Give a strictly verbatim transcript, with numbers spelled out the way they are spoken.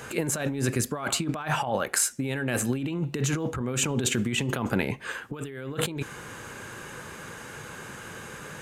Inside Music is brought to you by Holix, the internet's leading digital promotional distribution company. Whether you're looking to